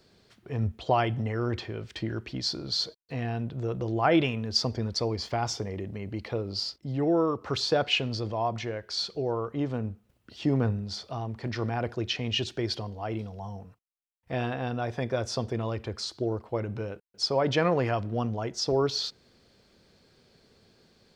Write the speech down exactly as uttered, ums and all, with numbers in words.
implied narrative to your pieces. And the, the lighting is something that's always fascinated me, because your perceptions of objects or even humans um, can dramatically change just based on lighting alone. And, and I think that's something I like to explore quite a bit. So I generally have one light source.